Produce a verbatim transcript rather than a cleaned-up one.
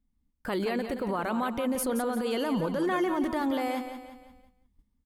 கல்யாணத்துக்கு வரமாட்டேன்னு சொன்னவங்க எல்லாம் முதல் நாளே வந்துட்டாங்களே.